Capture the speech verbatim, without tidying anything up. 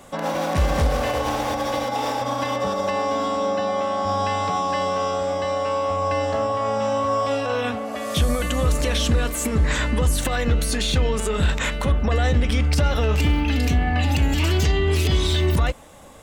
Junge, du hast ja Schmerzen, was für eine Psychose. Guck mal, eine Gitarre.